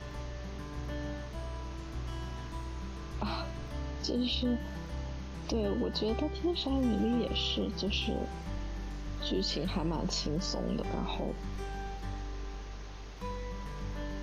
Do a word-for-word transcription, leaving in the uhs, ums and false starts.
啊，就是，对，我觉得《天山雨里》也是，就是剧情还蛮轻松的，然后。